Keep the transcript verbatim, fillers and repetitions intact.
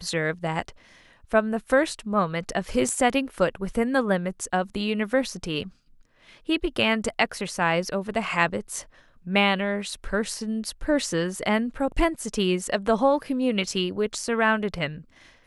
observe that, from the first moment of his setting foot within the limits of the university, he began to exercise over the habits, manners, persons, purses, and propensities of the whole community which surrounded him,